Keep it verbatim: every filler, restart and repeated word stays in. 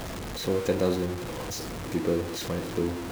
so ten thousand people just wanted to